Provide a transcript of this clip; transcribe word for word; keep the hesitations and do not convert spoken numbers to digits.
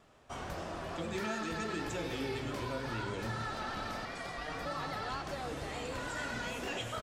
重點咧，你跟住之後你要點樣俾翻啲嘢佢咧？